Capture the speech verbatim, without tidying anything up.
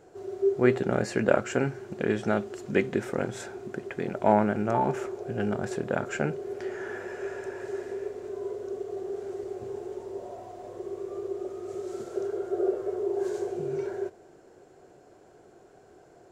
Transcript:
With the noise reduction, there is not big difference between on and off with the noise reduction.